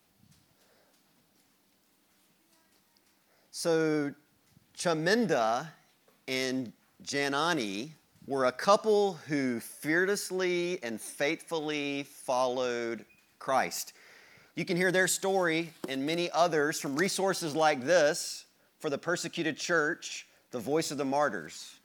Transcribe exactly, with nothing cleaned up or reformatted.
So Chaminda and Janani were a couple who fearlessly and faithfully followed Christ. You can hear their story and many others from resources like this for the persecuted church, The Voice of the Martyrs.